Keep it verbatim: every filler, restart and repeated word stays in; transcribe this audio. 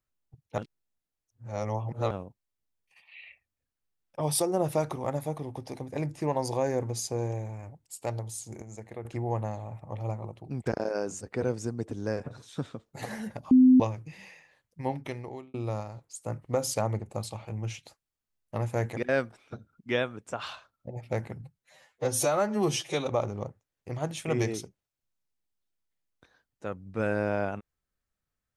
يعني هو مثلا، اه. هو السؤال ده انا فاكره، انا فاكره كنت كان بيتقال كتير وانا صغير، بس آه، استنى بس الذاكره تجيبه وانا اقولها لك على طول. انت الذاكرة في ذمة الله. والله. ممكن نقول آه، استنى بس يا عم، جبتها صح، المشط. انا فاكر. جامد. جامد صح. انا فاكر. بس انا عندي مشكله بقى دلوقتي، يعني محدش فينا ايه هي؟ بيكسب. طب آه،